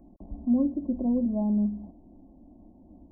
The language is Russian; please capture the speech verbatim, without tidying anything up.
мультики про ульяну.